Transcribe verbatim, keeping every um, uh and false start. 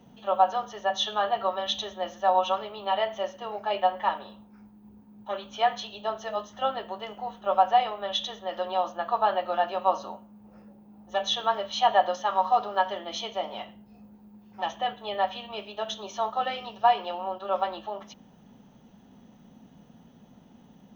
prowadzący zatrzymanego mężczyznę z założonymi na ręce z tyłu kajdankami. Policjanci idący od strony budynku wprowadzają mężczyznę do nieoznakowanego radiowozu. Zatrzymany wsiada do samochodu na tylne siedzenie. Następnie na filmie widoczni są kolejni dwaj nieumundurowani funkcjonariusze.